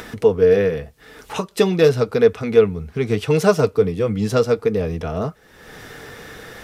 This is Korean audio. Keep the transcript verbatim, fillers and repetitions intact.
법에 확정된 사건의 판결문, 그렇게 형사사건이죠. 민사사건이 아니라